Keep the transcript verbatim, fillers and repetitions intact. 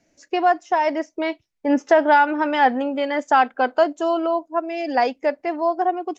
उसके बाद शायद इसमें इंस्टाग्राम हमें अर्निंग देना स्टार्ट करता है। जो लोग हमें लाइक करते हैं वो अगर हमें कुछ